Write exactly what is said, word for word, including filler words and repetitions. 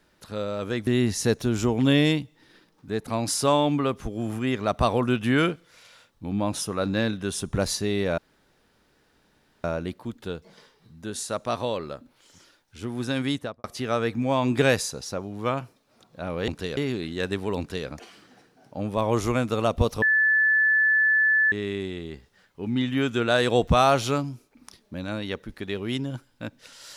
Avec cette journée, d'être ensemble pour ouvrir la parole de Dieu, moment solennel de se placer à, à l'écoute de sa parole. Je vous invite à partir avec moi en Grèce, ça vous va? Ah oui, il y a des volontaires. On va rejoindre l'apôtre et au milieu de l'aéropage. Maintenant, il n'y a plus que des ruines.